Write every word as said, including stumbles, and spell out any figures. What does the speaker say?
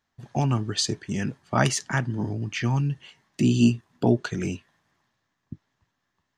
Honor recipient Vice Admiral John D. Bulkeley.